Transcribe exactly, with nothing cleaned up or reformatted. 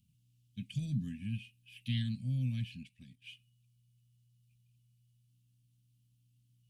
The toll bridges scan all license plates.